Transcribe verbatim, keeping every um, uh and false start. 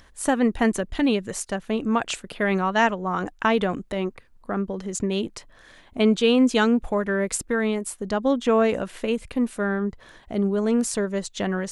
Seven pence a penny of this stuff ain't much for carrying all that along, I don't think, grumbled his mate, and Jane's young porter experienced the double joy of faith confirmed and willing service generously